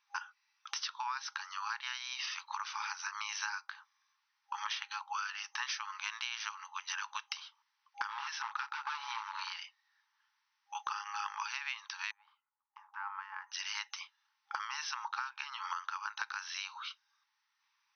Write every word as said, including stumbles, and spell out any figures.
tikikubasikanya wariya yife kurufahaza amaizi aga omushiga gwareta enshonga endiijo nigugira guti amaizi mugakaba himwire ukangambaho ebintu bibi entama yagira eti amaizi mukaga enyuma nkaba ntakaziihwe